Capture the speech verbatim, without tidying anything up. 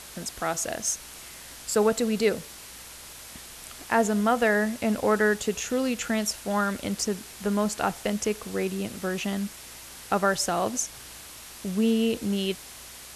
process. So what do we do? As a mother, in order to truly transform into the most authentic, radiant version of ourselves, we need